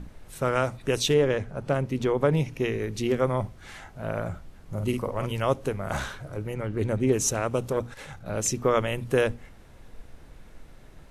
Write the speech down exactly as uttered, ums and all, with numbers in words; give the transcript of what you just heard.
farà piacere a tanti giovani che girano, eh, non dico ogni notte, ma almeno il venerdì e il sabato, eh, sicuramente